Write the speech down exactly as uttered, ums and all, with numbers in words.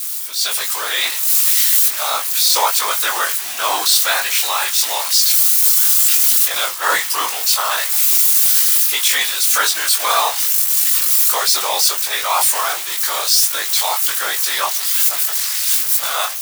Pacific raid. Uh, so and so it, there were no Spanish lives lost. In a very brutal time. He treated his prisoners well. Of course, it also paid off for him because they talked a great deal. uh,